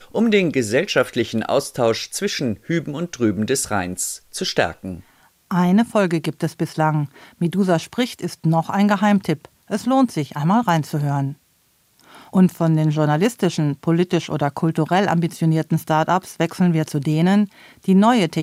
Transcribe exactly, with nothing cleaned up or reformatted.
um den gesellschaftlichen Austausch zwischen Hüben und Drüben des Rheins zu stärken. Eine Folge gibt es bislang. Medusa spricht ist noch ein Geheimtipp. Es lohnt sich, einmal reinzuhören. Und von den journalistischen, politisch oder kulturell ambitionierten Start-ups wechseln wir zu denen, die neue Technologien